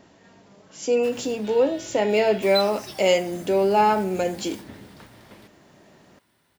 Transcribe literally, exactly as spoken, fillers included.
Sim Kee Boon Samuel Dyer and Dollah Majid